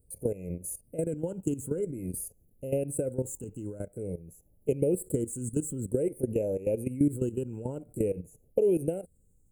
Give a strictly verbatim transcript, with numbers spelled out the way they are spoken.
claims, and in one case rabies, and several sticky raccoons. In most cases, this was great for Gary, as he usually didn't want kids, but it was not